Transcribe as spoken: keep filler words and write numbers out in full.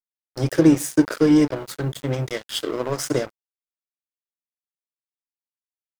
尼克里斯科耶农村居民点是俄罗斯联